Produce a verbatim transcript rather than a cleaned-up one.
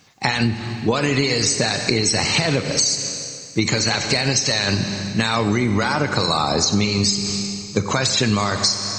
and what it is that is ahead of us. Because Afghanistan, now re-radicalized, means the question marks